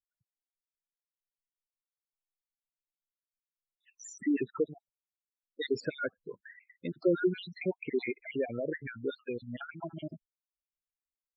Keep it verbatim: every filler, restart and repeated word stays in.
Sí, es como, exacto. Entonces, es como que, que ya la región de Ustedes me llama